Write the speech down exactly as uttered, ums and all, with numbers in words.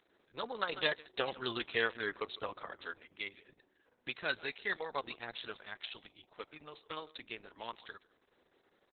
Noble Knight decks don't really care if their equipped spell cards are negated, because they care more about the action of actually equipping those spells to gain their monster.